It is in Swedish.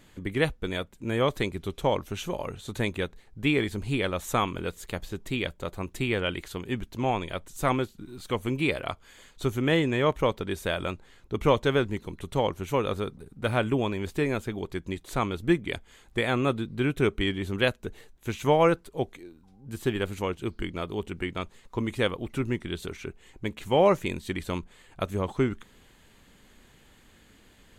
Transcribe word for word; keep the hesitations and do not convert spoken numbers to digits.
begreppen är att när jag tänker totalförsvar så tänker jag att det är liksom hela samhällets kapacitet att hantera liksom utmaningar, att samhället ska fungera. Så för mig när jag pratade i Sälen, då pratade jag väldigt mycket om totalförsvar. Alltså det här låneinvesteringarna ska gå till ett nytt samhällsbygge. Det enda du, det du tar upp är ju liksom rätt. Försvaret och det civila försvarets uppbyggnad, återuppbyggnad kommer kräva otroligt mycket resurser. Men kvar finns ju liksom att vi har sjuk